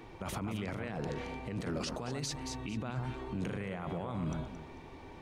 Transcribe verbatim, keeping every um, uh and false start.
la familia real, entre los cuales iba Rehoboam.